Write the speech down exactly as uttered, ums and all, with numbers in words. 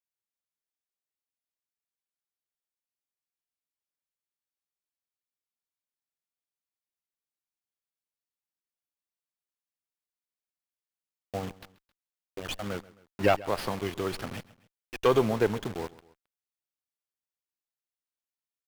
E a atuação dos dois também. De todo mundo é muito boa.